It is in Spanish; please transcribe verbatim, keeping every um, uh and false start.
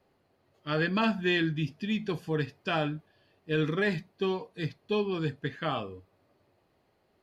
Además del distrito forestal, el resto es todo despejado.